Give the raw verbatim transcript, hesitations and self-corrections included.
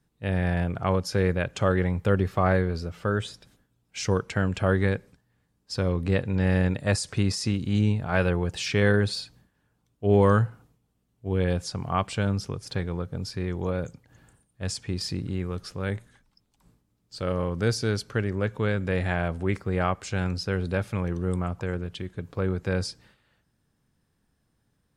And I would say that targeting thirty-five is the first short-term target. So getting in S P C E either with shares or with some options. Let's take a look and see what S P C E looks like. So this is pretty liquid. They have weekly options. There's definitely room out there that you could play with this.